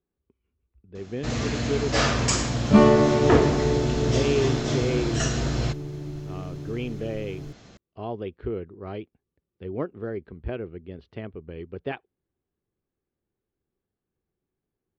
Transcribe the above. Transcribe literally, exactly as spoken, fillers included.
They've been pretty good at that. A J, uh, Green Bay, all they could, right? They weren't very competitive against Tampa Bay, but that